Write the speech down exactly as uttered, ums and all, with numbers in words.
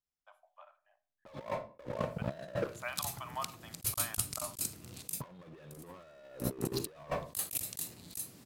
تساعدهم في الماركتنج شويه بتاعهم. هم بيعملوها باستعراض.